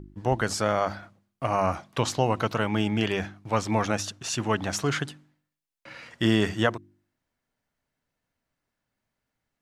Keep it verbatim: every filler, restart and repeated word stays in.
Бога за а, то слово, которое мы имели возможность сегодня слышать. И я бы